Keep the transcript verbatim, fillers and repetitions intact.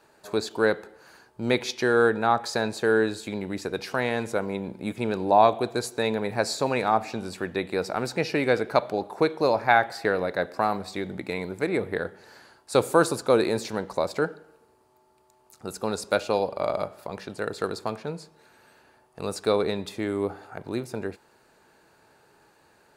Twist grip, mixture, knock sensors, you can reset the trans. I mean, you can even log with this thing. I mean, it has so many options, it's ridiculous. I'm just gonna show you guys a couple quick little hacks here like I promised you in the beginning of the video here. So first, let's go to instrument cluster. Let's go into special uh, functions there, service functions. And let's go into, I believe it's under